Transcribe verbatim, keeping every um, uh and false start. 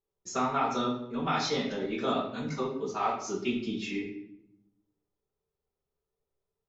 桑那州牛马县的一个人口普查指定地区。